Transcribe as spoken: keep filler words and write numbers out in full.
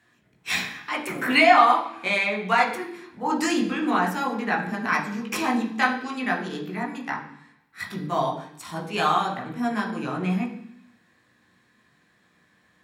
하여튼 그래요. 예, 뭐 하여튼 모두 입을 모아서 우리 남편은 아주 유쾌한 입담꾼이라고 얘기를 합니다. 하긴 뭐 저도요 남편하고 연애할